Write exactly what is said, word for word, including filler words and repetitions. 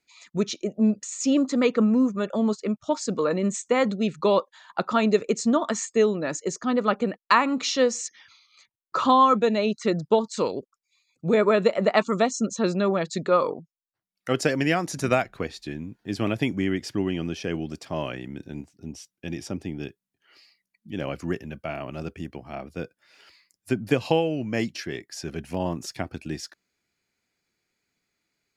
which it seemed to make a movement almost impossible. And instead, we've got a kind of, it's not a stillness, it's kind of like an anxious, carbonated bottle where, where the, the effervescence has nowhere to go. I would say, I mean, the answer to that question is one I think we're exploring on the show all the time. And, and, and it's something that, you know, I've written about and other people have, that the, the whole matrix of advanced capitalist